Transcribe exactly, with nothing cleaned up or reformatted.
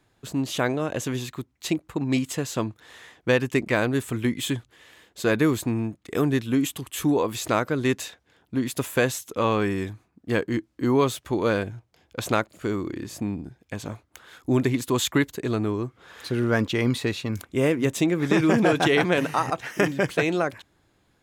sådan genre, altså hvis jeg skulle tænke på meta som, hvad er det, den gerne vil forløse, så er det jo sådan, det er jo en lidt løs struktur, og vi snakker lidt løst og fast, og øh, ja, ø- øver os på at, at snakke på sådan, altså, uden det helt store script eller noget. Så det vil være en jam session? Ja, jeg tænker, vi lidt uden noget jam af en art, en planlagt